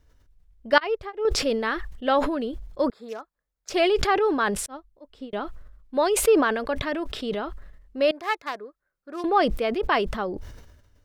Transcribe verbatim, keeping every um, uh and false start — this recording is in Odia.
ଗାଈଠାରୁ ଛେନା, ଲହୁଣୀ ଓ ଘିଅ, ଛେଳିଠାରୁ ମାଂସ ଓ କ୍ଷୀର, ମଇଁଷିମାନଙ୍କଠାରୁ କ୍ଷୀର, ମେଣ୍ଢାଠାରୁ ରୁମ ଇତ୍ୟାଦି ପାଇଥାଉ ।